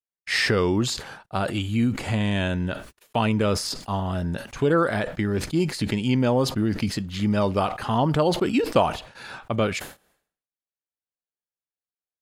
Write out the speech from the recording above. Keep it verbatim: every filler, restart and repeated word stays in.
shows. Uh, you can find us on Twitter at Beer with Geeks. You can email us, beer with geeks at gmail dot com. Tell us what you thought about